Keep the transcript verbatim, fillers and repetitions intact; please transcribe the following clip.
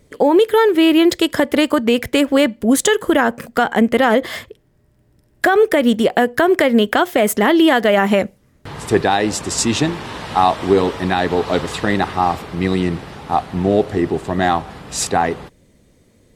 Omicron variant के खतरे को देखते हुए बूस्टर खुराक का अंतराल कम कर दिया कम करने का फैसला लिया गया है। Today's decision uh, will enable over three and a half million uh, more people from our state